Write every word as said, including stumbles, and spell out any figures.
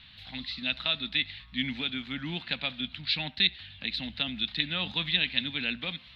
Frank Sinatra, doté d'une voix de velours capable de tout chanter avec son timbre de ténor, revient avec un nouvel album